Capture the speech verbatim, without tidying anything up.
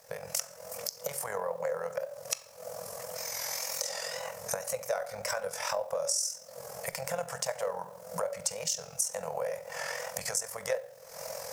if we were aware of it. And I think that can kind of help us, it can kind of protect our reputations in a way, because if we get